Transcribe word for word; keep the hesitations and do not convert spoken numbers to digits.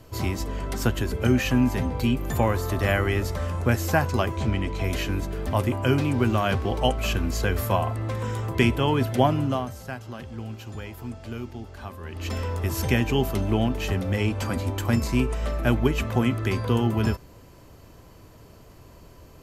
such as oceans and deep forested areas where satellite communications are the only reliable option so far. Beidou is one last satellite launch away from global coverage. It's scheduled for launch in May twenty twenty, at which point Beidou will have